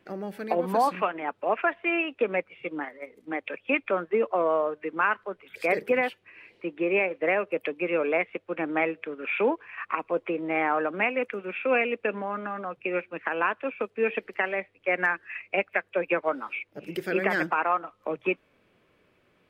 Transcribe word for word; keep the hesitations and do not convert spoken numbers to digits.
Ομόφωνη απόφαση. Ομόφωνη απόφαση και με τη συμμετοχή των δύο δημάρχων της Κέρκυρας, την κυρία Ιδρέου και τον κύριο Λέση που είναι μέλη του Δουσού. Από την Ολομέλεια του Δουσού έλειπε μόνο ο κύριος Μιχαλάτος, ο οποίος επικαλέστηκε ένα έκτακτο γεγονός. Από την Κεφαλονιά. Ήταν παρόν ο κύριος.